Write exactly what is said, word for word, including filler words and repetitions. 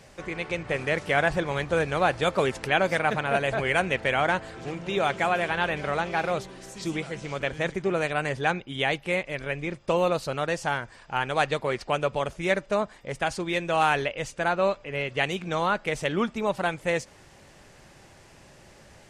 Tiene que entender que ahora es el momento de Novak Djokovic. Claro que Rafa Nadal es muy grande, pero ahora un tío acaba de ganar en Roland Garros su vigésimo tercer título de Grand Slam y hay que rendir todos los honores a, a Novak Djokovic. Cuando, por cierto, está subiendo al estrado de Yannick Noah, que es el último francés